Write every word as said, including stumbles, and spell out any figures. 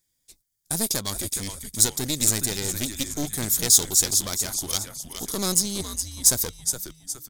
Avec la banque Q, vous obtenez des intérêts élevés et aucun frais sur vos services bancaires courants. Autrement dit, ça fait, ça fait, ça fait.